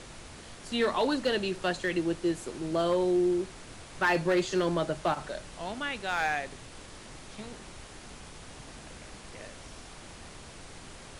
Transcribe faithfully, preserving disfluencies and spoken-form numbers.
So you're always going to be frustrated with this low vibrational motherfucker. Oh my god. Can... Yes.